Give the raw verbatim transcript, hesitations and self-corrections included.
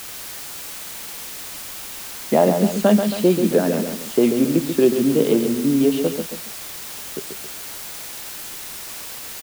Yani biz sanki şey gibi hani sevgililik sürecinde evliliği yaşadık.